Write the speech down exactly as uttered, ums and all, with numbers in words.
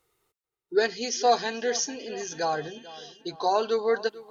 When he saw Henderson in his garden, he called over the